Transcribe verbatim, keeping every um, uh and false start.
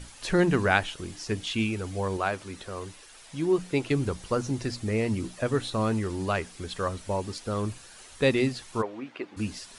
"Turn to Rashleigh," said she in a more lively tone. "You will think him the pleasantest man you ever saw in your life, Mister Osbaldistone, that is, for a week at least.